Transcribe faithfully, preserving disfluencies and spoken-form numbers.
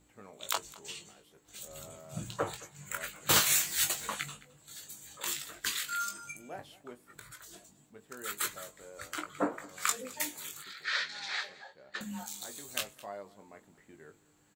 turn a light to organize it. Uh, less with materials about the. Uh, uh, I do have files on my computer